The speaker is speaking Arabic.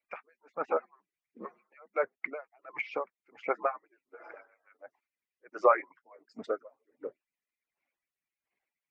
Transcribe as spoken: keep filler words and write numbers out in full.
تحفيز مثلا يقول لك لا انا مش شرط، مش لازم اعمل الديزاين كويس، مش لازم اعمل